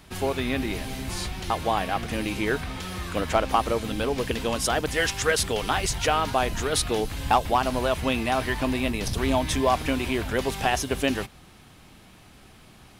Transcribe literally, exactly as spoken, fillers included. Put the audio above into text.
for the Indians. Out wide, opportunity here. Going to try to pop it over the middle, looking to go inside, but there's Driscoll. Nice job by Driscoll. Out wide on the left wing. Now here come the Indians. Three on two opportunity here. Dribbles past the defender.